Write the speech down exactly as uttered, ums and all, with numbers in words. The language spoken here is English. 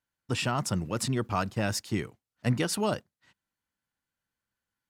The shots on what's in your podcast queue. And guess what?